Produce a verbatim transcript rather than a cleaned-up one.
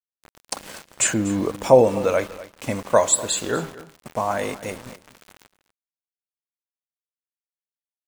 to a poem that I came across this year by a